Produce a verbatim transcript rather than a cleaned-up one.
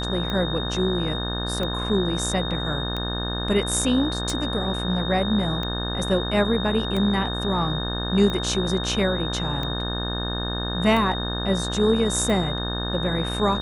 softly heard what Julia so cruelly said to her, but it seemed to the girl from the Red Mill as though everybody in that throng knew that she was a charity child. That, as Julia said, the very frock